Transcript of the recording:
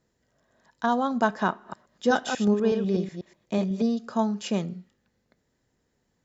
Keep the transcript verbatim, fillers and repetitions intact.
Awang Bakar, George Murray Reith and Lee Kong Chian.